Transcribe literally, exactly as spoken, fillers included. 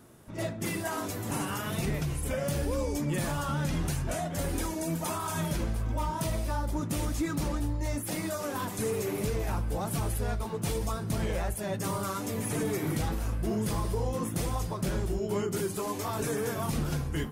Comme tout le monde c'est dans la musique. Vous en gauche, moi, pas que vous rêvez sans râler.